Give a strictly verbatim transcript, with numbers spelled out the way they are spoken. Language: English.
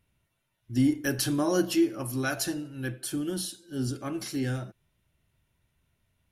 The etymology of Latin Neptunus is unclear.